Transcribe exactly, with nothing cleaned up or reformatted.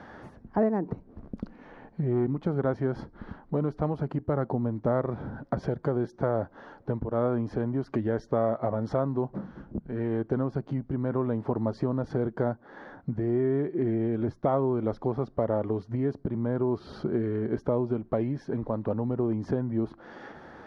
Adelante. Eh, muchas gracias. Bueno, estamos aquí para comentar acerca de esta temporada de incendios que ya está avanzando. Eh, tenemos aquí primero la información acerca de eh, el estado de las cosas para los diez primeros eh, estados del país en cuanto a número de incendios.